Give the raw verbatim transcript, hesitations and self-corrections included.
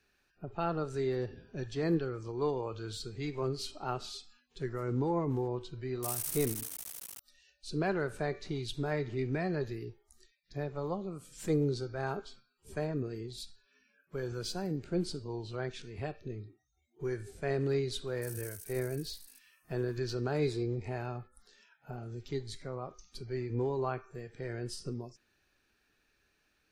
A part of the agenda of the Lord is that he wants us to grow more and more to be like him. As a matter of fact, he's made humanity to have a lot of things about families where the same principles are actually happening with families where there are parents, and it is amazing how uh, the kids grow up to be more like their parents than what